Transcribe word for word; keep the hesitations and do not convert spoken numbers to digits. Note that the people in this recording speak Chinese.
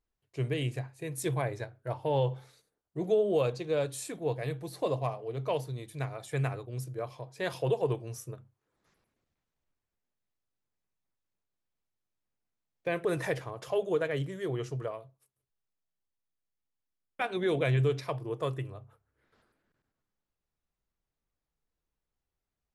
准备一下，先计划一下。然后，如果我这个去过感觉不错的话，我就告诉你去哪个选哪个公司比较好。现在好多好多公司呢，但是不能太长，超过大概一个月我就受不了了。半个月我感觉都差不多到顶了。